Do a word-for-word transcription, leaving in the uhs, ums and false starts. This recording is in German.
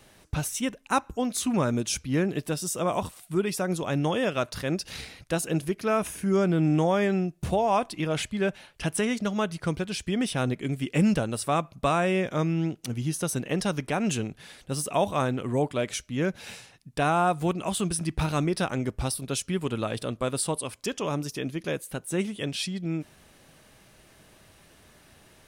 passiert ab und zu mal mit Spielen. Das ist aber auch, würde ich sagen, so ein neuerer Trend, dass Entwickler für einen neuen Port ihrer Spiele tatsächlich nochmal die komplette Spielmechanik irgendwie ändern. Das war bei, ähm, wie hieß das denn? Enter the Gungeon. Das ist auch ein Roguelike-Spiel. Da wurden auch so ein bisschen die Parameter angepasst und das Spiel wurde leichter. Und bei The Swords of Ditto haben sich die Entwickler jetzt tatsächlich entschieden,